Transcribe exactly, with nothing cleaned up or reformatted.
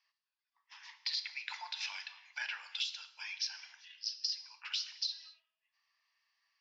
This can be quantified and better understood by examining single crystals.